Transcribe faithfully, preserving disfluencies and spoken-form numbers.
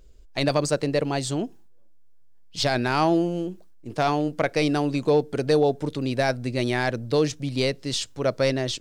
Ainda vamos atender mais um? Já não? Então, para quem não ligou, perdeu a oportunidade de ganhar dois bilhetes por apenas